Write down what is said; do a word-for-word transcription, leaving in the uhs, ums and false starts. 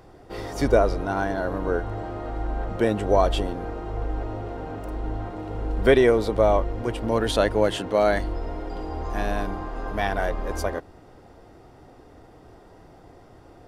two thousand nine, I remember binge watching videos about which motorcycle I should buy, and man, I, it's like a